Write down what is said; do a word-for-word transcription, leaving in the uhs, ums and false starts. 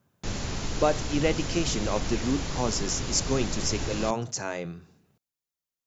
But eradication of the root causes is going to take a long time.